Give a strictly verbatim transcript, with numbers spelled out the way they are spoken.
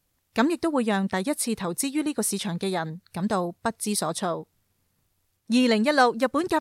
咁亦都會讓第一次投資於呢個市場嘅人感到不知所措。二零一六日本甲